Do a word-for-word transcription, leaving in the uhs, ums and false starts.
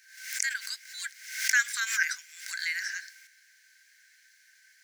แต่หนูก็พูดตามความหมายของบทเลยนะคะ